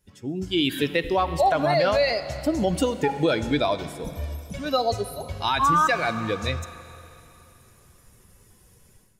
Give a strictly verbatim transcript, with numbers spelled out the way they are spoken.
좋은 게 있을 때 또 하고 싶다고 어, 왜, 하면 왜? 전 멈춰도 돼. 뭐야 이거 왜 나가졌어? 왜 나가졌어? 아 제시작을 안 눌렸네.